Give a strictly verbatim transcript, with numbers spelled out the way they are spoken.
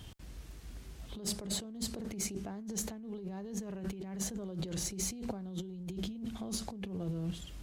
Les persones participants estan obligades a retirar-se de l'exercici quan els ho indiquin els controladors.